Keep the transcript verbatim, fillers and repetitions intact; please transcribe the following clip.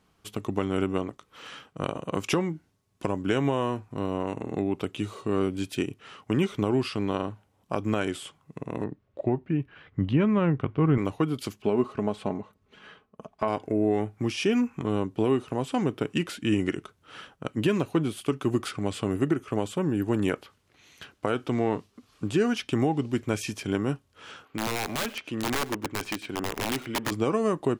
такой больной ребенок. В чем проблема у таких детей? У них нарушена одна из копий гена, который находится в половых хромосомах. А у мужчин половые хромосомы – это X и Y. Ген находится только в X-хромосоме, в Y-хромосоме его нет. Поэтому девочки могут быть носителями, но мальчики не могут быть носителями. У них либо здоровая копия,